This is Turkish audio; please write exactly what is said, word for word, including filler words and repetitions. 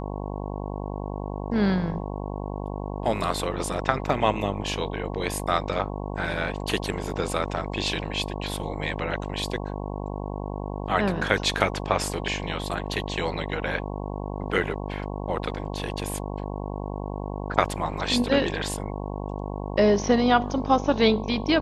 Hmm. Ondan sonra zaten tamamlanmış oluyor. Bu esnada e, kekimizi de zaten pişirmiştik, soğumaya bırakmıştık. Artık Evet. kaç kat pasta düşünüyorsan keki ona göre bölüp ortadan ikiye kesip Şimdi katmanlaştırabilirsin. e, senin yaptığın pasta renkliydi ya.